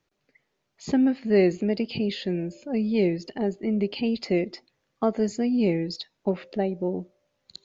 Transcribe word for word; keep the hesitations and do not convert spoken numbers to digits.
Some of these medications are used as indicated, others are used off-label.